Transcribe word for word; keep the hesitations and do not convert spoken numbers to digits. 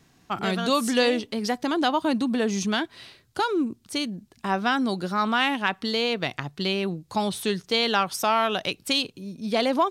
un, un double... Exactement, d'avoir un double jugement. Comme, tu sais, avant, nos grands-mères appelaient, ben, appelaient ou consultaient leur sœur. Tu sais, ils allaient voir